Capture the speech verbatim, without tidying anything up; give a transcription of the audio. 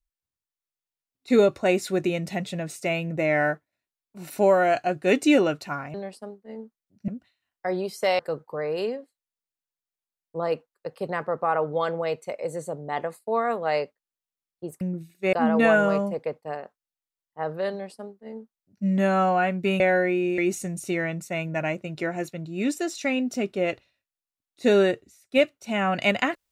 to a place with the intention of staying there for a, a good deal of time. Or something? Mm-hmm. Are you saying a grave? Like a kidnapper bought a one-way ticket? Is this a metaphor? Like he's got a no. one-way ticket to heaven or something? No, I'm being very, very sincere in saying that I think your husband used this train ticket to skip town and act.